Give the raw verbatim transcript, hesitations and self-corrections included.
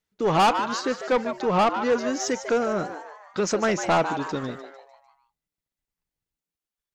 Muito rápido, você fica muito rápido e às vezes você can... cansa mais rápido também.